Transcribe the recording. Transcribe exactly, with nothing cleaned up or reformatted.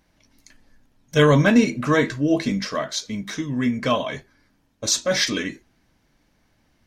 There are many great walking tracks in Ku-ring-gai, especially